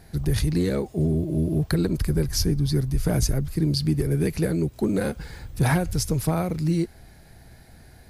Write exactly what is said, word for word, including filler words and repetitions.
الداخليه، وكلمت كذلك السيد وزير الدفاع سي عبد الكريم الزبيدي انذاك، لانه كنا في حاله استنفار